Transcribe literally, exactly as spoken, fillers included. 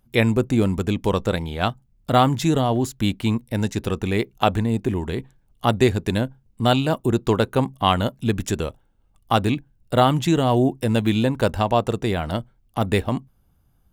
എൺപത്തിയൊൻപതിൽ പുറത്തിറങ്ങിയ റാംജി റാവു സ്പീക്കിംഗ് എന്ന ചിത്രത്തിലെ അഭിനയത്തിലൂടെ അദ്ദേഹത്തിന് നല്ല ഒരു തുടക്കം ആണ് ലഭിച്ചത്, അതിൽ റാംജി റാവു എന്ന വില്ലൻ കഥാപാത്രത്തെയാണ് അദ്ദേഹം